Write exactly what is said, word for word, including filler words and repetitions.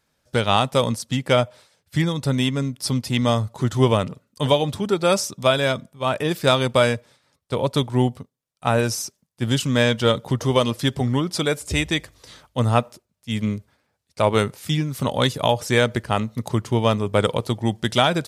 Berater und Speaker vielen Unternehmen zum Thema Kulturwandel. Und warum tut er das? Weil er war elf Jahre bei der Otto Group als Division Manager Kulturwandel vier Punkt null zuletzt tätig und hat den, ich glaube, vielen von euch auch sehr bekannten Kulturwandel bei der Otto Group begleitet.